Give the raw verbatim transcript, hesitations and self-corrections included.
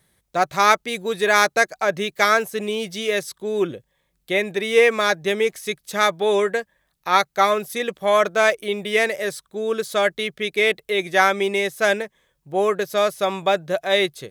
तथापि गुजरातक अधिकांश निजी स्कूल, केन्द्रीय माध्यमिक शिक्षा बोर्ड आ council for the Indian school certificate examination बोर्डसँ सम्बद्ध अछि।